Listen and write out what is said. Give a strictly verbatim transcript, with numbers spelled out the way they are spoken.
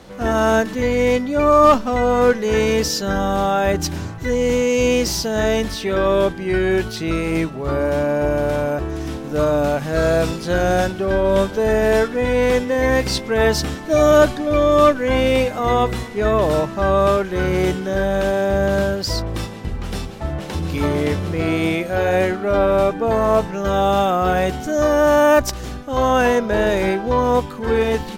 And in your holy sight these saints your beauty wear. The heavens and all therein express the glory of your holiness. Give me a robe of light that I may walk with